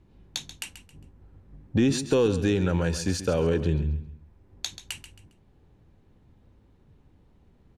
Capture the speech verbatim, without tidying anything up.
This Thursday na my sister wedding.